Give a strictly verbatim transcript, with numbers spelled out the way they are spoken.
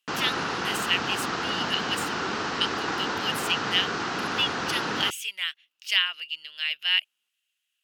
ꯆꯪꯗ service ꯄꯤꯕ ꯑꯃꯁꯨꯡ ꯑꯀꯨꯞꯄ ꯄꯣꯠꯁꯤꯡꯅ ꯄꯨꯛꯅꯤꯡ ꯆꯪꯕ ꯑꯁꯤꯅ ꯆꯥꯕꯒꯤ ꯅꯨꯡꯉꯥꯏꯕ